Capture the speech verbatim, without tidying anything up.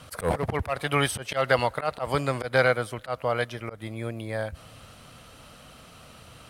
Grupul Partidului Social Democrat, având în vedere rezultatul alegerilor din iunie